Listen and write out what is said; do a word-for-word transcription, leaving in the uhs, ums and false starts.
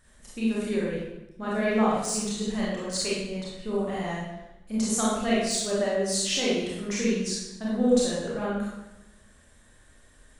Fever fury, my very life seemed to depend on escaping into pure air, into some place where there was shade from trees and water that ran